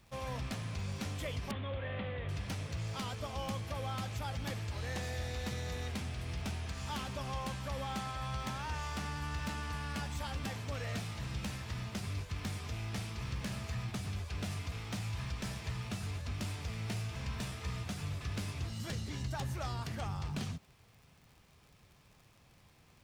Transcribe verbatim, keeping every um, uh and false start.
Dzień ponury, a dookoła czarne chmury, a dookoła czarne chmury. Wybita flacha,